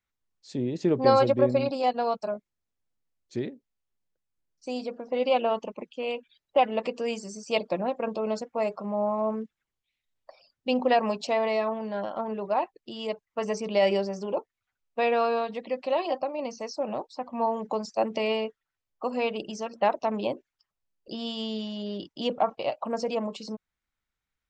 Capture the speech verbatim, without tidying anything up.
Sí, si lo No, piensas yo bien, preferiría lo otro. sí. Sí, yo preferiría lo otro porque, claro, lo que tú dices es cierto, ¿no? De pronto uno se puede como vincular muy chévere a una, a un lugar y después decirle adiós es duro. Pero yo creo que la vida también es eso, ¿no? O sea, como un constante coger y soltar también. Y, y a- conocería muchísimo.